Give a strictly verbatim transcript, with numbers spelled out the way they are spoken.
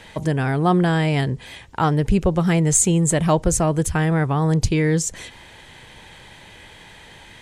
and our alumni and um, the people behind the scenes that help us all the time, our volunteers.